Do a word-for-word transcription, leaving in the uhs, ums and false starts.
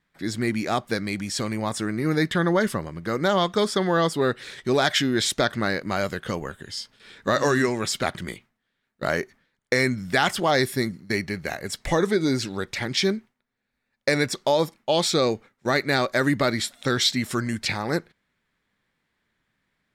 is maybe up that maybe Sony wants to renew, and they turn away from them and go, no, I'll go somewhere else where you'll actually respect my, my other coworkers, right? Or you'll respect me, right? And that's why I think they did that. It's part of it is retention. And it's all also right now, everybody's thirsty for new talent.